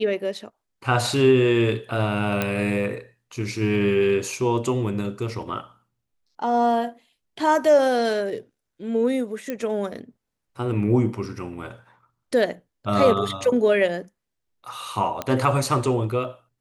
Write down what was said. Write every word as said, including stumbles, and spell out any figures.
一位歌手。他是呃，就是说中文的歌手吗？呃，他的母语不是中文，他的母语不是中文。对，他也不是中呃，国人。好，但他会唱中文歌。